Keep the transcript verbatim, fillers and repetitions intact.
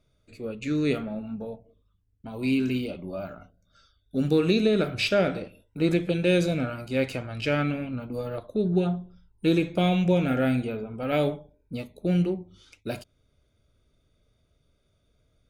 ikiwa juu ya maumbo mawili ya duara. Umbo lile la mshale lilipendeza na rangi yake ya manjano, na duara kubwa lilipambwa na rangi ya zambarau nyekundu, lakini